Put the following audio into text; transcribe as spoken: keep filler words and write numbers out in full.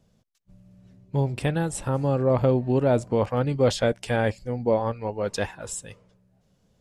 ممکن است همان راه عبور از بحرانی باشد که اکنون با آن مواجه هستیم.